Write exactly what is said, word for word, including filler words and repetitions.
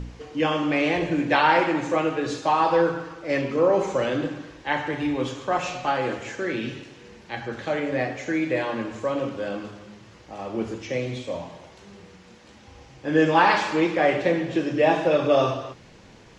young man who died in front of his father and girlfriend after he was crushed by a tree, after cutting that tree down in front of them uh, with a chainsaw. And then last week I attended to the death of a